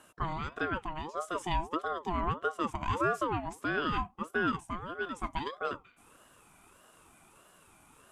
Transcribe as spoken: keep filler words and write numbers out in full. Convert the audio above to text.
Evidentemente, mis, esta sí es definitivamente es eso. Es eso, me gustó. Esta es muy bien esa película.